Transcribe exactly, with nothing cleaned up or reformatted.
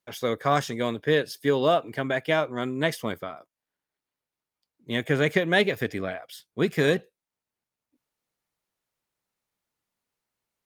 throw a caution, go in the pits, fuel up, and come back out and run the next twenty-five. You know, because they couldn't make it fifty laps. We could.